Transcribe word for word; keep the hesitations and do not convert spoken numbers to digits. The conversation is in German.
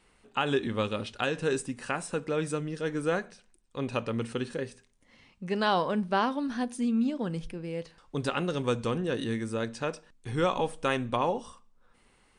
Alle überrascht. Alter ist die krass, hat, glaube ich, Samira gesagt und hat damit völlig recht. Genau, und warum hat sie Miro nicht gewählt? Unter anderem, weil Donja ihr gesagt hat, hör auf deinen Bauch